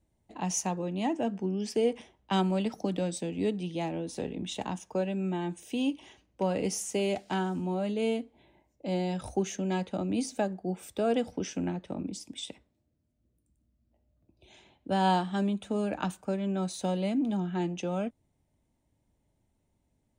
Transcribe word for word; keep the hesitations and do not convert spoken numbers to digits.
عصبانیت و بروز اعمال خودآزاری و دیگرآزاری میشه. افکار منفی باعث اعمال خشونت‌آمیز و گفتار خشونت‌آمیز میشه و همینطور افکار ناسالم، ناهنجار